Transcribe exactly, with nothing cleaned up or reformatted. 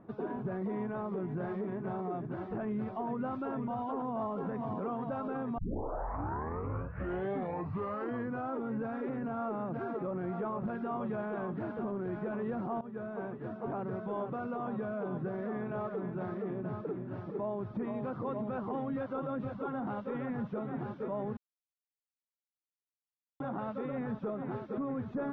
زینب زینب ای عالم ما ذکر دم ما زینب زینب دنیا فدای کن گریه های کرب و بلای زینب زینب با تیغ خود به های دشمن حقیر شد با حقیر شد کوچه